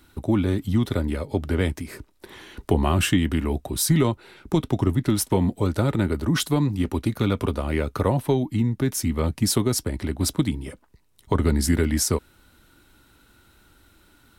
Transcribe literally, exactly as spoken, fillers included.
tako le jutranja ob devetih. Po maši je bilo kosilo, pod pokroviteljstvom oltarnega društva je potekala prodaja krofov in peciva, ki so ga spekle gospodinje. Organizirali so